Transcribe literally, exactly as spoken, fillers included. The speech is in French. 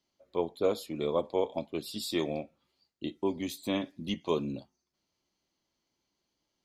porta sur les rapports entre Cicéron et Augustin d'Hippone.